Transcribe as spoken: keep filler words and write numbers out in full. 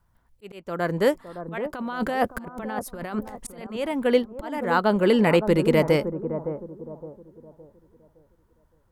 இதைத் தொடர்ந்து வழக்கமாக கற்பனாஸ்வரம் சில நேரங்களில் பல ராகங்களில் நடைபெறுகிறது.